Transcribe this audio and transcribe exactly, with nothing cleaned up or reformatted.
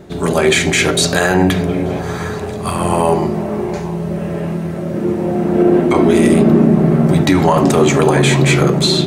relationships end, um, but we we do want those relationships.